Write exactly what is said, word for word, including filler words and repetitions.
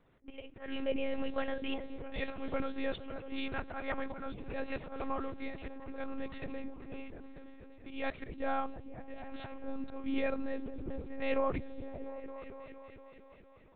Director, bienvenido, muy buenos días. Muy buenos días, y Natalia, muy buenos días. Y todos los audiencia, que tengan un excelente día, que ya un viernes de enero.